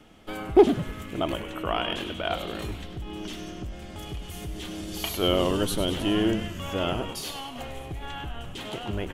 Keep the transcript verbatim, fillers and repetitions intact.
And I'm like crying in the bathroom. So we're just gonna do that. Make